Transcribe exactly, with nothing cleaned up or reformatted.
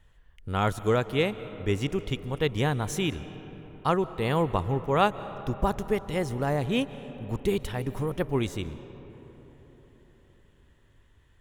নাৰ্ছগৰাকীয়ে বেজীটো ঠিকমতে দিয়া নাছিল আৰু তেওঁৰ বাহুৰ পৰা টোপাটোপে তেজ ওলাই আহি গোটেই ঠাইডোখৰতে পৰিছিল।